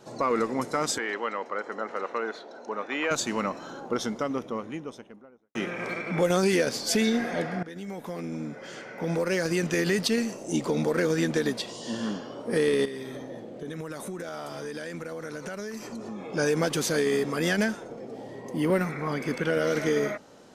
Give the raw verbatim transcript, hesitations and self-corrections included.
Pablo, ¿cómo estás? Eh, bueno, para F M Alfa de las Flores, buenos días y bueno, presentando estos lindos ejemplares aquí. Buenos días, sí, venimos con, con borregas diente de leche y con borregos diente de leche. Uh-huh. eh, tenemos la jura de la hembra ahora en la tarde, uh-huh. la de machos eh, mañana y bueno, no, hay que esperar a ver qué...